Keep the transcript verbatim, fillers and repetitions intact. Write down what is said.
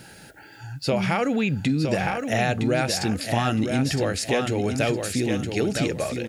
So how do we do so that, do we add do rest that, and fun rest into our schedule without feeling guilty about it?